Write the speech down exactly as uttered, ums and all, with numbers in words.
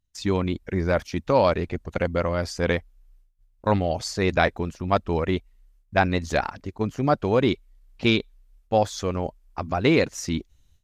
azioni risarcitorie che potrebbero essere promosse dai consumatori danneggiati, consumatori che possono avvalersi